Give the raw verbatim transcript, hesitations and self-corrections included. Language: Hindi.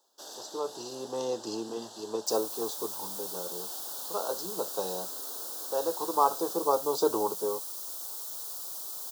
उसके बाद धीमे, धीमे, धीमे चल के उसको ढूँढने जा रहे हो। थोड़ा अजीब लगता है यार, पहले खुद मारते हो फिर बाद में उसे ढूँढते हो।